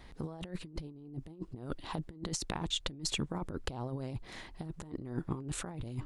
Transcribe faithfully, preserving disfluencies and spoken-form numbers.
The letter containing the banknote had been dispatched to Mister Robert Galloway at Ventnor on the Friday.